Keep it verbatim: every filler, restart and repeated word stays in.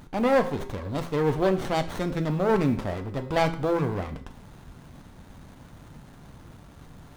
An Orf was telling us there was one chap sent in a mourning card with a black border around it.